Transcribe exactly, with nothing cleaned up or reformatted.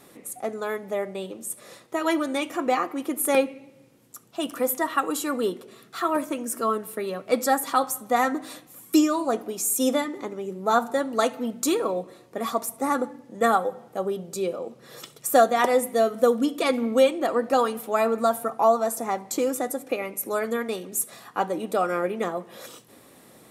and learn their names. That way when they come back, we could say, hey, Krista, how was your week? How are things going for you? It just helps them feel like we see them and we love them like we do, but it helps them know that we do. So that is the, the weekend win that we're going for. I would love for all of us to have two sets of parents learn their names um, that you don't already know.